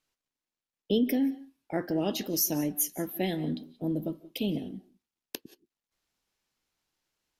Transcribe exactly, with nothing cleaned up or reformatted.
Inca archaeological sites are found on the volcano.